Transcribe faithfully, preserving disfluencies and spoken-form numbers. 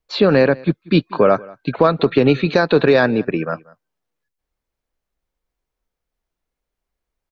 La popolazione era più piccola di quanto pianificato tre anni prima.